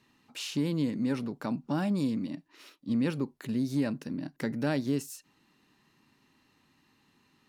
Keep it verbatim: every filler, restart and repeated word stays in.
общение между компаниями и между клиентами, когда есть